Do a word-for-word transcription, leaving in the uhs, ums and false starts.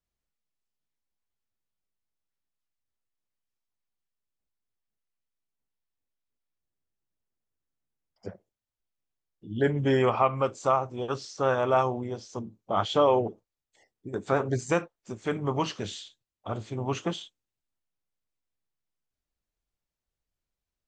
الليمبي محمد سعد يا اسطى، يا لهوي يا اسطى بعشقه. ف- بالذات فيلم بوشكاش. عارف فيلم بوشكاش؟